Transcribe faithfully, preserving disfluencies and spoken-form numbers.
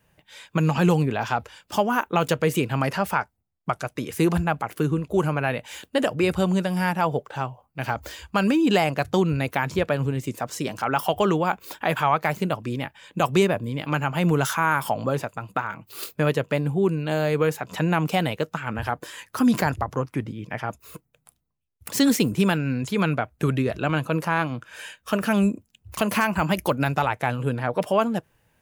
มันน้อยลงอยู่แล้วครับเพราะว่าเราจะไปเสี่ยงทำไมถ้าฝากปกติซื้อพันธบัตรซื้อหุ้นกู้ธรรมดาเนี่ยได้ดอกเบี้ยเพิ่มขึ้นตั้งห้าเท่าหกเท่านะครับมันไม่มีแรงกระตุ้นในการที่จะไปลงทุนในสินทรัพย์เสี่ยงครับแล้วเขาก็รู้ว่าไอ้ภาวะการขึ้นดอกเบี้ยเนี่ยดอกเบี้ยแบบนี้เนี่ยมันทำให้มูลค่าของบริษัทต่างๆไม่ว่าจะเป็นหุ้นเอ่ยบริษัทชั้นนำแค่ไหนก็ตามนะครับก็มีการปรับลดอยู่ดีนะครับซึ่งสิ่งที่มันที่มันแบบดูเดือดแล้วมันค่อนข้างค่อนข้างค่อนข้างทำให้กดดันตลาดการลงทุนนะครับก็เพราะว่าตั้งแต่